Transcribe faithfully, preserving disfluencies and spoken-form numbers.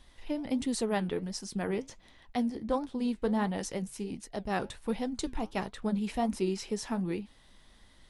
him into surrender, Missus Marriott, and don't leave bananas and seeds about for him to peck at when he fancies he's hungry."